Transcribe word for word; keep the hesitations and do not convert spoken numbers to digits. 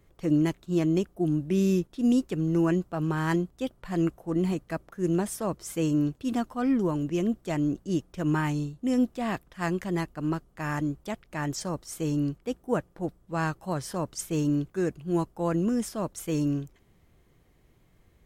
ถึงนักเรียนในกลุ่ม B ที่มีจำนวนประมาณ เจ็ดพัน คนให้กลับคืนมาสอบเส็งที่นครหลวงเวียงจันทน์อีกเทื่อใหม่เนื่องจากทางคณะกรรมการจัดการสอบเส็งได้กวดพบว่าข้อสอบเส็งเกิดหัวก่อนมือสอบเส็ง